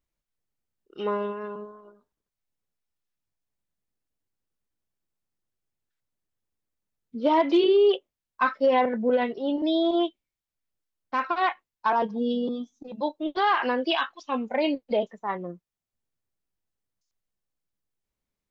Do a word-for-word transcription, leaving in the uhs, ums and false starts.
Ma- Jadi akhir bulan ini kakak lagi sibuk nggak? Nanti aku samperin deh ke sana.